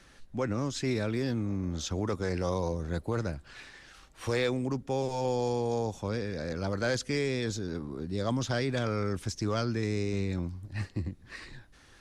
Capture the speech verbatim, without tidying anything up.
Bueno, sí, alguien seguro que lo recuerda. Fue un grupo, joder, la verdad es que llegamos a ir al festival de